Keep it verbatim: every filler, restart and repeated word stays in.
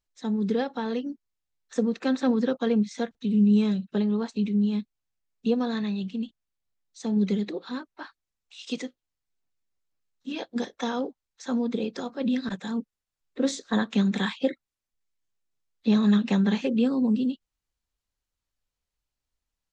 Samudra paling, sebutkan samudra paling besar di dunia, paling luas di dunia. Dia malah nanya gini, samudra itu apa? Gitu. Dia nggak tahu samudra itu apa, dia nggak tahu. Terus anak yang terakhir, yang anak yang terakhir dia ngomong gini,